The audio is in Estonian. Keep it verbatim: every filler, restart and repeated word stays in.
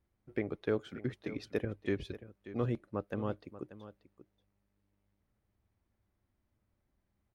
õpingute jooksul ühtegi stereotüüpset nohik-matemaatikut.